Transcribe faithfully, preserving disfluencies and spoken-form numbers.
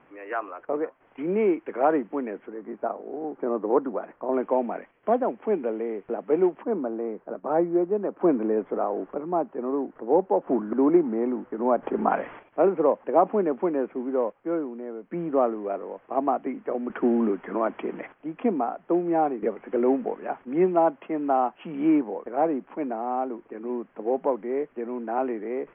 မြန်ရမလားဟုတ်ကဲ့ဒီနေ့တကားတွေပွင့်နေဆိုတဲ့ကိစ္စကိုကျွန်တော်သဘောတူပါတယ်ကောင်းလဲကောင်းပါတယ်ဘာကြောင့်ဖွင့်တယ်လဲဘယ်လိုဖွင့်မလဲဘာရွယ်ချက်နဲ့ဖွင့်တယ်လဲဆိုတာကိုပထမကျွန်တော်တို့သဘောပေါက်ဖို့လိုလိမ့်မယ်လို့ကျွန်တော်ကထင်ပါတယ်ဘာလို့ဆိုတော့တကားဖွင့်နေဖွင့်နေဆိုပြီးတော့ပြောရုံနဲ့ပဲပြီးသွားလို့ကတော့ဘာမှသိအကြောင်းမထူးလို့ကျွန်တော်ကထင်တယ်ဒီခေတ်မှာအသုံးများနေတဲ့စကားလုံးပေါ့ဗျာမြင်သာထင်သာရှိရေးပေါ့တကားတွေဖွင့်တာလို့ကျွန်တော်သဘောပေါက်တယ်ကျွန်တော်နားလေတယ်